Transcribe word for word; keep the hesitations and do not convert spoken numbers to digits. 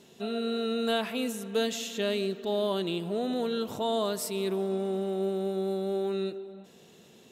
إن حزب الشيطان هم الخاسرون